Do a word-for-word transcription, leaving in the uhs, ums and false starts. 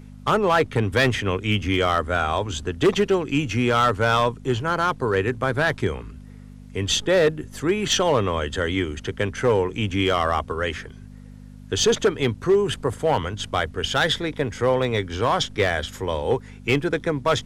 Unlike conventional E G R valves, the digital E G R valve is not operated by vacuum. Instead, three solenoids are used to control E G R operation. The system improves performance by precisely controlling exhaust gas flow into the combustion